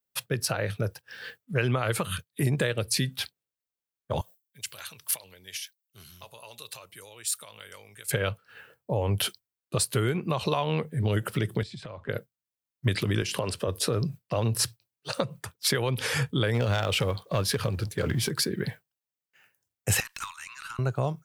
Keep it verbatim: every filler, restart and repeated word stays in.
bezeichnet, weil man einfach in dieser Zeit ja, entsprechend gefangen ist. Mhm. Aber anderthalb Jahre ist es gegangen, ja ungefähr. Und das tönt nach lang. Im Rückblick muss ich sagen, mittlerweile ist Transplantation, Transplantation länger her schon, als ich an der Dialyse war. Es hätte auch länger gehen.